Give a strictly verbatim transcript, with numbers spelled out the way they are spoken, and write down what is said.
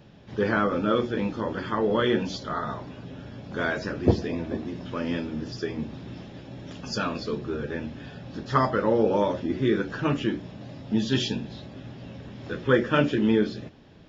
They have another thing called the Hawaiian style. Guys have these things that be playing, and this thing sounds so good. And to top it all off, you hear the country musicians that play country music.